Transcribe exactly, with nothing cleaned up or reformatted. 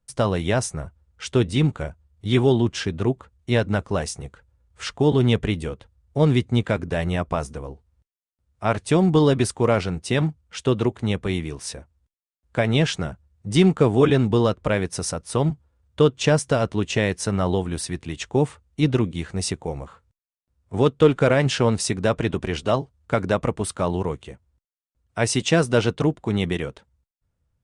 Стало ясно, что Димка, его лучший друг и одноклассник, в школу не придет, он ведь никогда не опаздывал. Артем был обескуражен тем, что друг не появился. Конечно, Димка волен был отправиться с отцом, тот часто отлучается на ловлю светлячков и других насекомых. Вот только раньше он всегда предупреждал, когда пропускал уроки. А сейчас даже трубку не берет.